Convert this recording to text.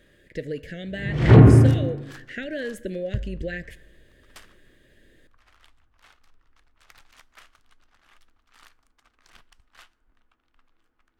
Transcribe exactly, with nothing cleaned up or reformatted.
actively combat? And if so, how does the Milwaukee Black